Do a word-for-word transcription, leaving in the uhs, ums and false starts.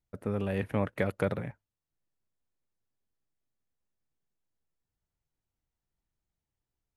पता था लाइफ में और क्या कर रहे हैं।